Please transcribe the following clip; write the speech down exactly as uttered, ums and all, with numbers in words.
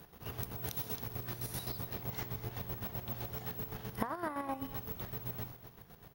Hi.